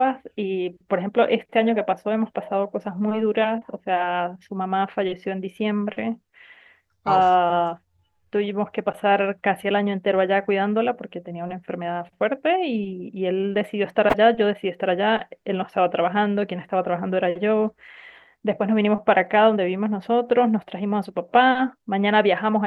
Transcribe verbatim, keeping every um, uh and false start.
y, por ejemplo, este año que pasó hemos pasado cosas muy duras, o sea, su mamá falleció en diciembre. Uf, ah, Tuvimos que pasar casi el año entero allá cuidándola porque tenía una enfermedad fuerte y, y él decidió estar allá, yo decidí estar allá, él no estaba trabajando, quien estaba trabajando era yo. Después nos vinimos para acá donde vivimos nosotros, nos trajimos a su papá, mañana viajamos